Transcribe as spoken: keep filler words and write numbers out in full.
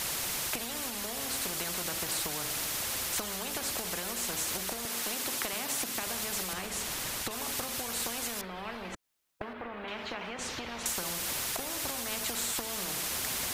cria um monstro dentro da pessoa. São muitas cobranças, o conflito cresce cada vez mais, toma proporções enormes, compromete a respiração, compromete o sono.